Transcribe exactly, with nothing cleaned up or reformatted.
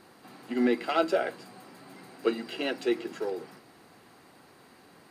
You can make contact, but you can't take control of it.